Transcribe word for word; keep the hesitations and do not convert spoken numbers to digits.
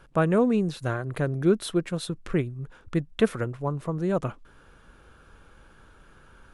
By no means, then, can goods which are supreme be different one from the other.